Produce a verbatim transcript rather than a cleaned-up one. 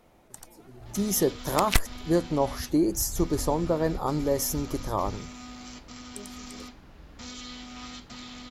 Diese Tracht wird noch stets zu besonderen Anlässen getragen.